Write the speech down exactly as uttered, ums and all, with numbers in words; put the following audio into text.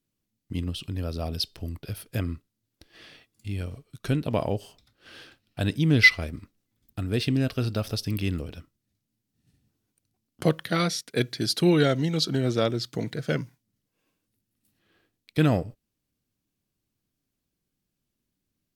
universalis punkt f m. Ihr könnt aber auch eine E-Mail schreiben. An welche Mailadresse darf das denn gehen, Leute? podcast at historia dash universalis punkt f m. Genau.